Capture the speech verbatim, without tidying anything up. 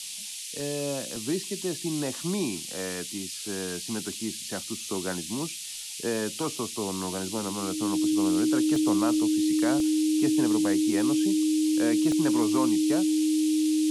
ε, βρίσκεται στην αιχμή ε, της ε, συμμετοχής σε αυτούς τους οργανισμούς, ε, τόσο στον Οργανισμό Ηνωμένων Εθνών, όπως είπαμε νωρίτερα, και στο ΝΑΤΟ φυσικά, και στην Ευρωπαϊκή Ένωση ε, και στην Ευρωζώνη πια.